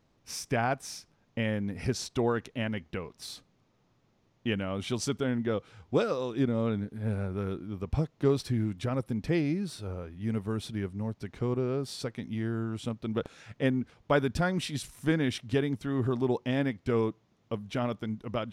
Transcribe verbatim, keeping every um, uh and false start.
stats and historic anecdotes. You know, she'll sit there and go, well, you know, and uh, the the puck goes to Jonathan Toews, uh, University of North Dakota, second year or something. But and by the time she's finished getting through her little anecdote of Jonathan about